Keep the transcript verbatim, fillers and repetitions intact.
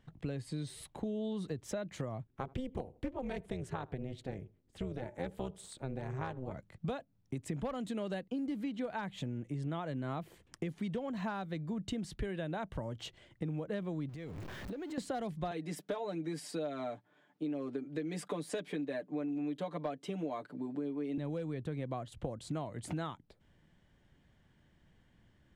places, schools, et cetera. Our people, people make things happen each day through their efforts and their hard work. But it's important to know that individual action is not enough if we don't have a good team spirit and approach in whatever we do. Let me just start off by dispelling this, uh, you know, the, the misconception that when, when we talk about teamwork, we, we, we, in a way we're talking about sports. No, it's not.